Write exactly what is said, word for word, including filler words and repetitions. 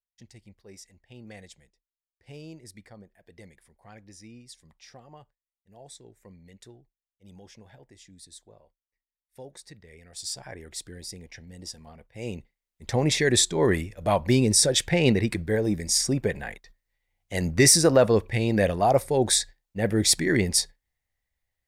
taking place in pain management. Pain is becoming an epidemic from chronic disease, from trauma, and also from mental and emotional health issues as well. Folks today in our society are experiencing a tremendous amount of pain. And Tony shared a story about being in such pain that he could barely even sleep at night. And this is a level of pain that a lot of folks never experience.